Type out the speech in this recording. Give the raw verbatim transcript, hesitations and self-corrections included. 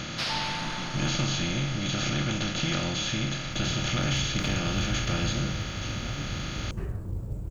Wissen Sie, wie das lebende Tier aussieht, dessen Fleisch Sie gerade verspeisen?